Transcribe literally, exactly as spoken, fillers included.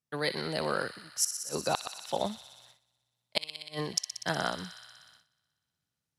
written that were so god awful. And um,